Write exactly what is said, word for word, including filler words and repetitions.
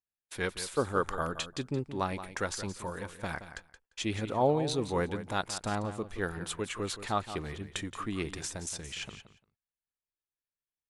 Phipps, for her part, didn't like dressing for effect. She had always avoided that style of appearance which was calculated to create a sensation.